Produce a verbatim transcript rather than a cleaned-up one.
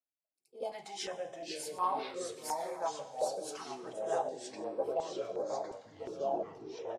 In addition, small groups